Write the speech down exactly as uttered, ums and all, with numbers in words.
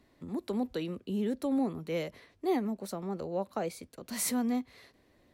もっともっと い, いると思うので、ね、まこさんまだお若いしって私はね、